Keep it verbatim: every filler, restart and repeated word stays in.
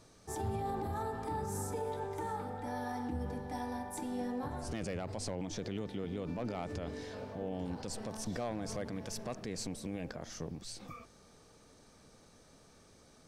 Sniedzēja pasaule man šeit ir ļoti, ļoti, ļoti bagāta, un tas pats galvenais, laikam, ir tas patiesums un vienkāršums.